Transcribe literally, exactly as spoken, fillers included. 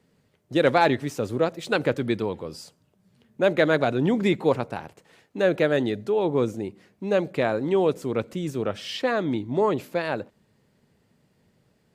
Gyere, várjuk vissza az Urat, és nem kell többé dolgozz. Nem kell megvárni a nyugdíjkorhatárt. Nem kell mennyit dolgozni, nem kell nyolc óra, tíz óra, semmi, mondj fel.